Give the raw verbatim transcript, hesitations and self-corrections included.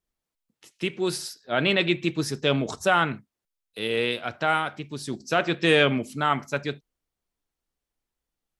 טיפוס, אני נגיד טיפוס יותר מוחצן, אתה טיפוס שהוא קצת יותר מופנם, קצת יותר